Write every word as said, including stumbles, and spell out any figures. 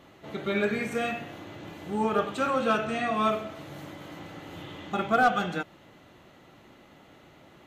Capillaries हैं वो rupture हो जाते हैं और परपरा बन जाते हैं।